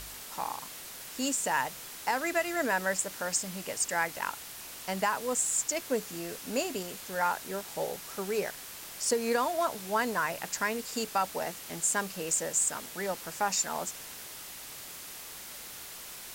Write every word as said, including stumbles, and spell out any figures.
Paul. He said, everybody remembers the person who gets dragged out, and that will stick with you maybe throughout your whole career. So you don't want one night of trying to keep up with, in some cases, some real professionals,